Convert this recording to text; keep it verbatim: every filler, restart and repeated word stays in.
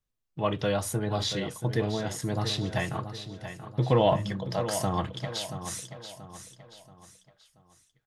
割と安めだし、ホテルも安めだしみたいなところは結構たくさんある気がします。